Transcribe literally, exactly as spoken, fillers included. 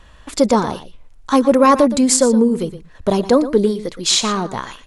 have to die. I would rather do so moving, but I don't believe that we shall die.